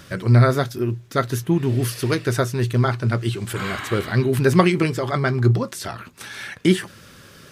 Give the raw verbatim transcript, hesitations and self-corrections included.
Und dann sagt, sagtest du, du rufst zurück, das hast du nicht gemacht, dann habe ich um Viertel nach zwölf angerufen. Das mache ich übrigens auch an meinem Geburtstag. Ich